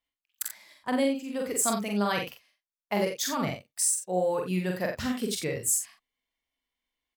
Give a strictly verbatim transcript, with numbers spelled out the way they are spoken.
And then if you look at something like electronics or you look at packaged goods,